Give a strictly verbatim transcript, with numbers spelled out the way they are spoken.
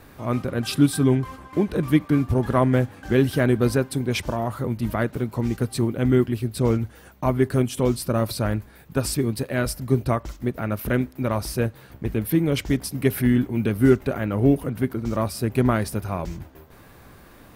an der Entschlüsselung und entwickeln Programme, welche eine Übersetzung der Sprache und die weitere Kommunikation ermöglichen sollen. Aber wir können stolz darauf sein, dass wir unseren ersten Kontakt mit einer fremden Rasse mit dem Fingerspitzengefühl und der Würde einer hochentwickelten Rasse gemeistert haben.